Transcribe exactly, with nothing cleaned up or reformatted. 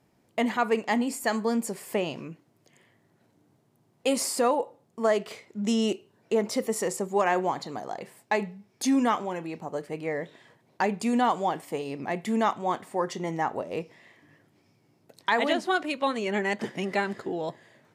and having any semblance of fame is so, like, the antithesis of what I want in my life. I do not want to be a public figure. I do not want fame. I do not want fortune in that way. I, I would, just want people on the internet to think I'm cool.